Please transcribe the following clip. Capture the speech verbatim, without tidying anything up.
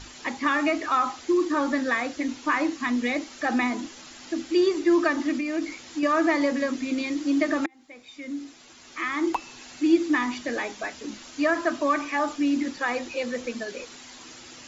a target of two thousand likes and five hundred comments. So please do contribute your valuable opinion in the comment section and please smash the like button. Your support helps me to thrive every single day.